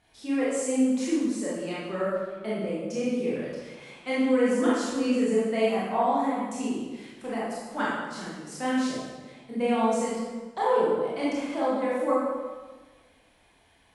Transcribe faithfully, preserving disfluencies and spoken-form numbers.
"Hear it sing too," said the emperor, and they did hear it, and were as much pleased as if they had all had tea, for that was quite the Chinese fashion. And they all said, "Oh," and held their fork